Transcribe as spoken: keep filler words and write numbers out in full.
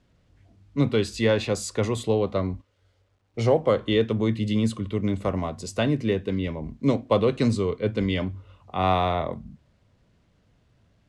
Ну, то есть я сейчас скажу слово там жопа, и это будет единиц культурной информации. Станет ли это мемом? Ну, по Докинзу это мем. А